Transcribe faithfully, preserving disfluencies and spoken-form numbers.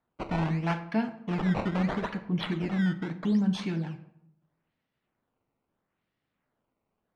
En l'acte, les incidències que consideren oportú mencionar.